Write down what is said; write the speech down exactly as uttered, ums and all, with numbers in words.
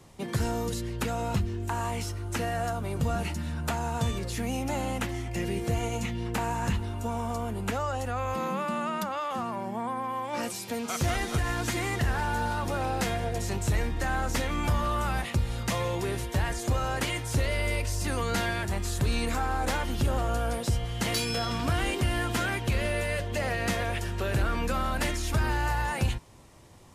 You close your eyes, tell me what are you dreaming? Everything I wanna know it all. I'd spend ten thousand hours and ten thousand more. Oh, if that's what it takes to learn that sweetheart of yours. And I might never get there, but I'm gonna try.